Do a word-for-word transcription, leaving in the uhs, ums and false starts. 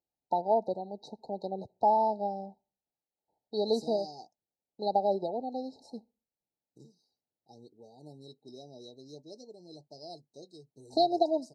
pagó, pero a muchos como que no les paga. Y yo le dije, o sea, ¿me la pagáis de buena? Le dije, sí. A mí, bueno, a mí el culiado me había pedido plata, pero me las pagaba al toque. Pero sí, a mí también.